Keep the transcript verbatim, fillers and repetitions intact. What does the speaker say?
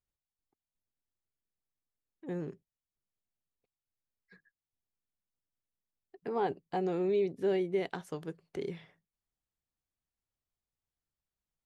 うん。まあ、あの、海沿いで遊ぶっていう。